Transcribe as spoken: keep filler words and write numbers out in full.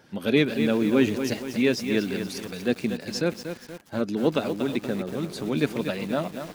المغرب انه يواجه التحديات ديال المستقبل، لكن للاسف هذا الوضع هو اللي كما قلت هو اللي فرض علينا